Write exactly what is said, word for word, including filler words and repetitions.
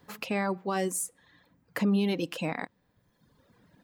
care was community care.